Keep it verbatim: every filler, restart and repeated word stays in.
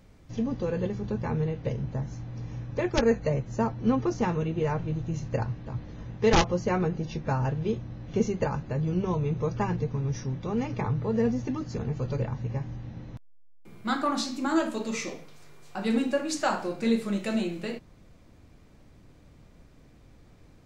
distributore delle fotocamere Pentax. Per correttezza non possiamo rivelarvi di chi si tratta, però possiamo anticiparvi che si tratta di un nome importante e conosciuto nel campo della distribuzione fotografica. Manca una settimana al Photoshow. Abbiamo intervistato telefonicamente